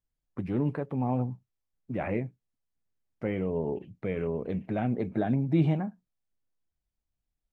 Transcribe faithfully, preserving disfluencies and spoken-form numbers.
Pues yo nunca he tomado viaje, pero, pero en plan, en plan indígena,